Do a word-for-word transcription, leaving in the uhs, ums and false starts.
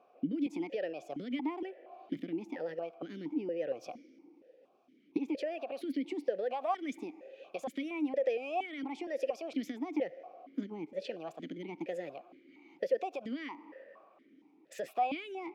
Будете на первом месте благодарны, на втором месте Аллах говорит: и вы веруете. Если в человеке присутствует чувство благодарности и состояние вот этой веры, обращенности ко Всевышнему Создателю, Аллах говорит: зачем мне вас тогда подвергать наказанию? То есть вот эти два состояния